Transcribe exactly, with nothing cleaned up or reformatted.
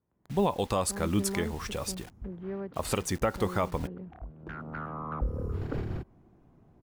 bola otázka ľudského šťastia. A v srdci takto chápame